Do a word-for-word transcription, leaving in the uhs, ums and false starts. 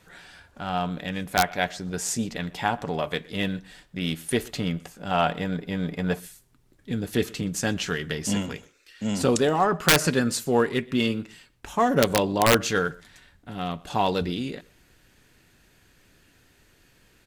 Um, and in fact, actually, the seat and capital of it in the fifteenth, uh, in in in the in the fifteenth century, basically. Mm. Mm. So there are precedents for it being part of a larger uh, polity.